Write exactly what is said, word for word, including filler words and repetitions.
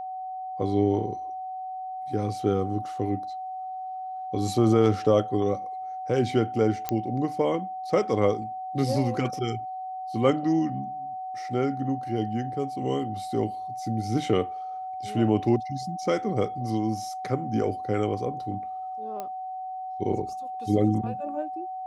Also, ja, es wäre wirklich verrückt. Also, es wäre sehr, sehr stark. Oder, hey, ich werde gleich tot umgefahren. Zeit anhalten. Das ist so, du Ja, kannst ja, solange du schnell genug reagieren kannst, immer, bist du ja auch ziemlich sicher. Ich will ja, jemanden totschießen, Zeit anhalten. So, es kann dir auch keiner was antun. ja. Was So, bist du? Bist du für solange, Zeit anhalten?